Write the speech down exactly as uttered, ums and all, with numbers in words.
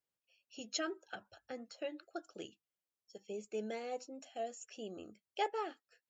He jumped up and turned quickly to face the imagined terror, screaming, "Get back!